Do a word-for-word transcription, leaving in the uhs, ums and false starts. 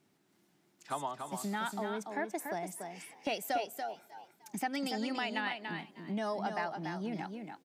Come on, come on. It's not, it's always, not always purposeless. purposeless. Okay, so, okay, so something that something you might, you not, might not know, know about, about me, you know. You know.